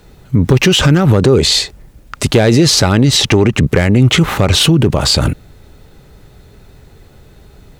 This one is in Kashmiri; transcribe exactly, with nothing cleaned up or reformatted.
بہٕ چھس ہنا وۄدٲسۍ تکیازِ سانہِ سٹورٕچ برانڈنگ چھ فرسودٕ باسان۔